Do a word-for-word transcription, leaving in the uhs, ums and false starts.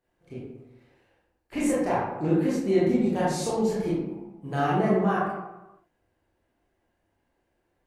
ที่คริสตจักรหรือคริสเตียนที่มีการทรงสถิตหนาแน่นมาก